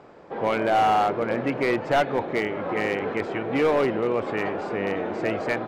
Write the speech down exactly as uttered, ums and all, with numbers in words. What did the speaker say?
con, la, con el dique de Chacos que, que, que se hundió y luego se, se, se incendió.